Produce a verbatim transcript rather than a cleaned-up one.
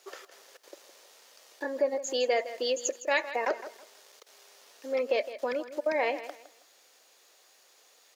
I'm going to see that these subtract out. I'm going to get twenty-four A